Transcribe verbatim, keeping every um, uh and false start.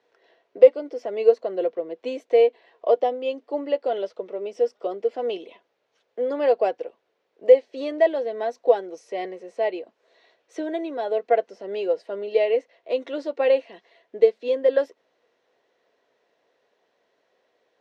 Ve con tus amigos cuando lo prometiste o también cumple con los compromisos con tu familia. Número cuatro. Defiende a los demás cuando sea necesario. Sé un animador para tus amigos, familiares e incluso pareja. Defiéndelos